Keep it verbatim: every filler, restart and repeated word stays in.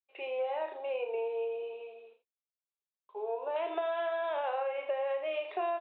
Pierre Mimi, come mai veni